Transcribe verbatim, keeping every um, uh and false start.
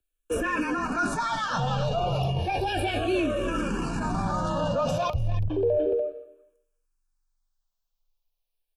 Roxana, no, Roxana! ¿Qué tú haces aquí? Roxana.